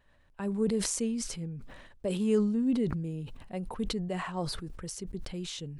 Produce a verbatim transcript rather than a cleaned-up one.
I would have seized him, but he eluded me and quitted the house with precipitation.